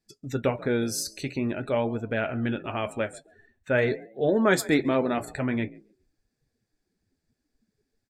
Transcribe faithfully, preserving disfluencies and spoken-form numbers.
the Dockers kicking a goal with about a minute and a half left. They almost beat Melbourne after coming